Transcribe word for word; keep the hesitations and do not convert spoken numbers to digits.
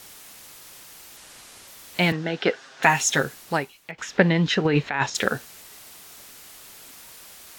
and make it faster, like exponentially faster.